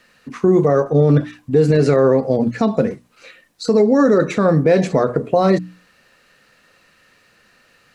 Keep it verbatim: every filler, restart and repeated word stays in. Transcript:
improve our own business, our own company. So the word or term benchmark applies